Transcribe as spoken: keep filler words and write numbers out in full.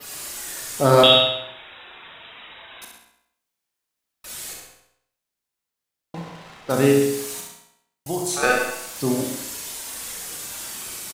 Uh, tady tu